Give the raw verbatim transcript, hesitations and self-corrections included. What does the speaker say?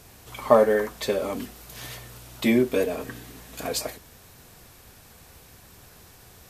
harder to um, do, but um, I just like it.